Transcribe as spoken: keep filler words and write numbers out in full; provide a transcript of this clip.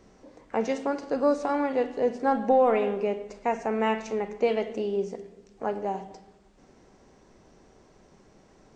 I just wanted to go somewhere that it's not boring, it has some action activities like that.